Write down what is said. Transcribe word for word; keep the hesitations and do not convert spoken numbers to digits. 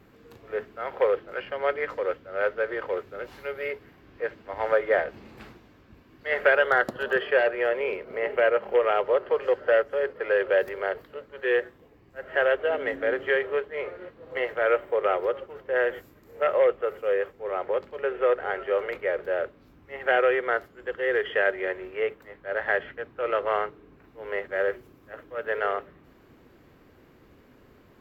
گلستان، خراسان شمالی، خراسان رضوی، خراسان جنوبی، اصفهان و یزد. محور مسعود شریانی، محور خرعوات و لخترتا اطلاع بعدی مسعود بوده و ترده هم محور جایگزین. محور خرعوات کوهتش و آزادراه خرعوات فلزاد انجام می گردد. محورهای مسعود غیر شریانی: یک محور هشت سالغان، دو محور سیستخ بادنا،